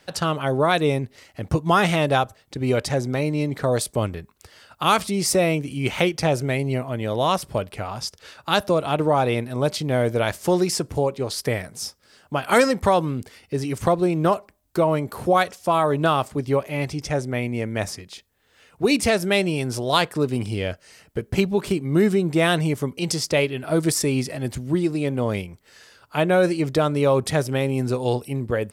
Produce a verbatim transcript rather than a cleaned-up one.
That time I write in and put my hand up to be your Tasmanian correspondent. After you saying that you hate Tasmania on your last podcast, I thought I'd write in and let you know that I fully support your stance. My only problem is that you're probably not going quite far enough with your anti-Tasmania message. We Tasmanians like living here, but people keep moving down here from interstate and overseas, and it's really annoying. I know that you've done the old Tasmanians are all inbred